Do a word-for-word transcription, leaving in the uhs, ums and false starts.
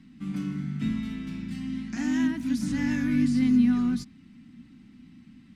Adversaries in your